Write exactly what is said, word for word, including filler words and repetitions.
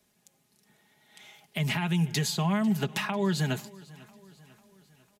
And having disarmed the powers and authorities,